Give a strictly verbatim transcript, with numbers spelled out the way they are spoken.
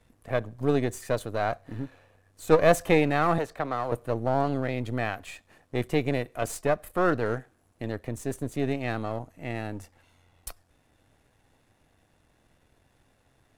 had really good success with that. Mm-hmm. So S K now has come out with the long-range match. They've taken it a step further in their consistency of the ammo, and